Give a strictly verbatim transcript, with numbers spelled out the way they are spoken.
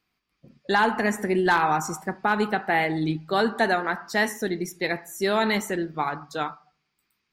L'altra strillava, si strappava i capelli, colta da un accesso di disperazione selvaggia.